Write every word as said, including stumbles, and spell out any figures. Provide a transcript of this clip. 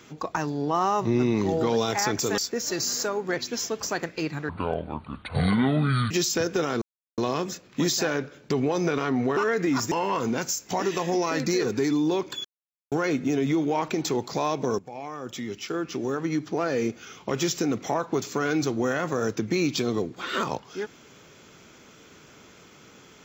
I love mm, the gold, gold accent. accent. This is so rich. This looks like an eight hundred dollar guitar. You know, you just said that I loved. What's you said that? The one that I'm wearing. Where are these on? That's part of the whole idea. They look great. You know, you walk into a club or a bar or to your church or wherever you play, or just in the park with friends or wherever at the beach, and they'll go, wow. You're